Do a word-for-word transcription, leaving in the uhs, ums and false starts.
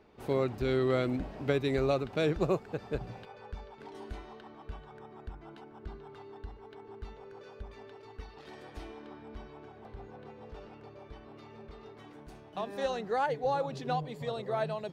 Forward to um, meeting a lot of people. I'm feeling great. Why would you not be feeling great on a